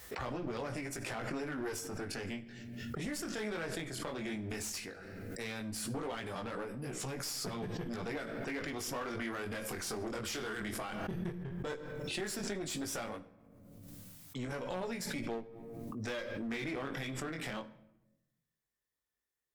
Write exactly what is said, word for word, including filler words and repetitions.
It probably will. I think it's a calculated risk that they're taking. But here's the thing that I think is probably getting missed here. And what do I know? I'm not running Netflix, so you know they got they got people smarter than me running Netflix, so I'm sure they're going to be fine. But here's the thing that you miss out on. You have all these people that maybe aren't paying for an account.